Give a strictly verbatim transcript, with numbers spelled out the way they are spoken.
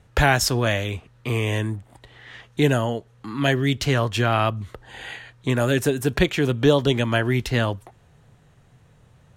pass away, and, you know, my retail job, you know, it's a, it's a picture of the building of my retail